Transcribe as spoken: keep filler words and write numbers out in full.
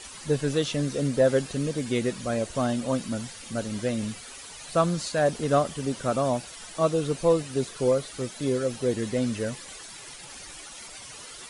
The physicians endeavored to mitigate it by applying ointment, but in vain. Some said it ought to be cut off, others opposed this course for fear of greater danger.